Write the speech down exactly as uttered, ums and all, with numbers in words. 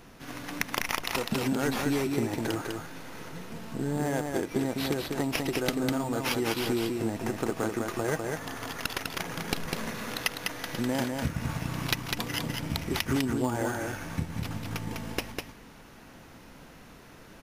That's an R C A connector. Yeah, if this thing sticking out in the middle, that's the R C A connector for the record player. And that is green wire.